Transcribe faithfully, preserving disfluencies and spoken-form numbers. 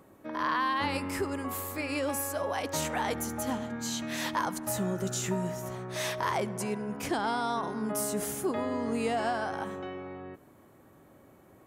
I couldn't feel, so I tried to touch. I've told the truth, I didn't come to fool ya.